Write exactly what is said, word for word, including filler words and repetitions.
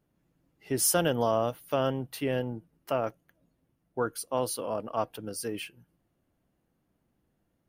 His son-in-law, Phan Thien Thach, works also on optimization.